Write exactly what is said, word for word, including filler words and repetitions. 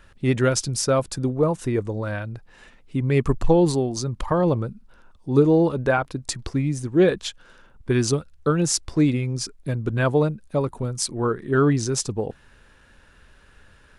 He addressed himself to the wealthy of the land. He made proposals in Parliament, little adapted to please the rich, but his earnest pleadings and benevolent eloquence were irresistible.